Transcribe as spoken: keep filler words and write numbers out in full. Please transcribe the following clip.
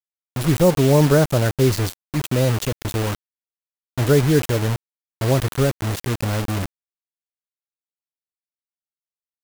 As we felt the warm breath on our faces, each man checked his oar. And right here, children, I want to correct a mistaken idea.